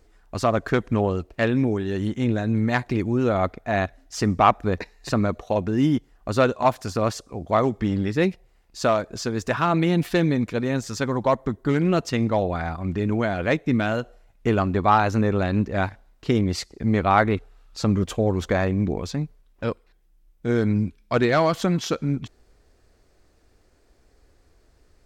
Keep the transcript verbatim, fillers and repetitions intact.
og så er der købt noget palmolie i en eller anden mærkelig udørk af Zimbabwe, som er proppet i, og så er det oftest også røvbilligt, ikke? Så, så hvis det har mere end fem ingredienser, så kan du godt begynde at tænke over, om det nu er rigtig mad, eller om det bare er sådan et eller andet ja, kemisk mirakel, som du tror, du skal have indenbords, ikke? Jo. Øhm, og det er jo også sådan, sådan